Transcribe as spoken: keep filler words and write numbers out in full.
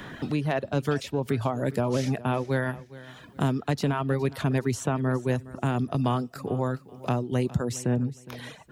We had a virtual vihara going uh, where um, Ajahn Amaro would come every summer with um, a monk or a lay person.